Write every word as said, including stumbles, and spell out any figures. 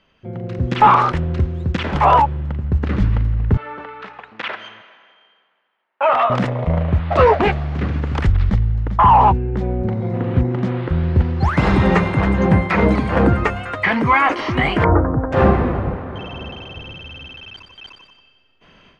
Congrats, Snake.